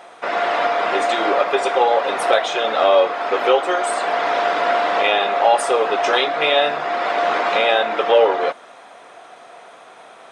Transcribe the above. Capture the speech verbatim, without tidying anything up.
is do a physical inspection of the filters and also the drain pan and the blower wheel.